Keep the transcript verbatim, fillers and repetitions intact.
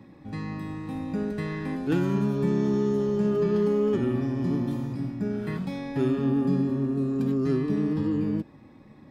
Ooh, ooh.